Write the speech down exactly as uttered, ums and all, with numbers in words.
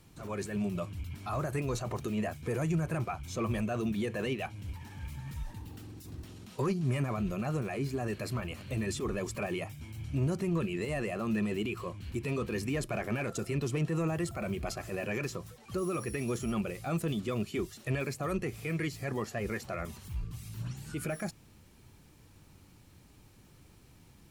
Sabores del mundo. Ahora tengo esa oportunidad, pero hay una trampa. Solo me han dado un billete de ida. Hoy me han abandonado en la isla de Tasmania, en el sur de Australia. No tengo ni idea de a dónde me dirijo, y tengo tres días para ganar ochocientos veinte dólares para mi pasaje de regreso. Todo lo que tengo es un nombre, Anthony John Hughes, en el restaurante Henry's Harborside Restaurant. Si fracaso...